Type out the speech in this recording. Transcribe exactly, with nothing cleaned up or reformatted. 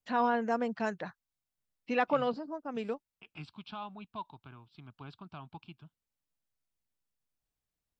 Esa banda me encanta. ¿Sí la Es, conoces, Juan Camilo? he escuchado muy poco, pero si me puedes contar un poquito.